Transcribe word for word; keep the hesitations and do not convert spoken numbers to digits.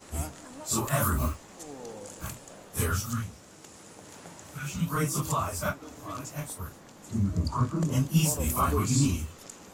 So everyone, there's green. Fashion grade supplies, product expert. And easily find what you need.